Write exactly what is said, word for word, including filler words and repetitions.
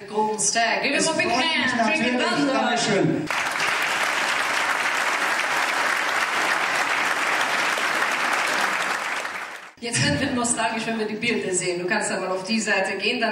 Golden Stag. Give him a big hand. Drink it Dankeschön. Jetzt wird es nostalgisch, wenn wir die Bilder sehen. Du kannst einmal auf die Seite gehen. Dann